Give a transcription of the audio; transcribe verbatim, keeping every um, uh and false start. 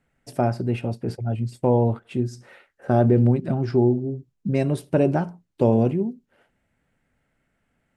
fácil deixar os personagens fortes, sabe? É muito, é um jogo menos predatório,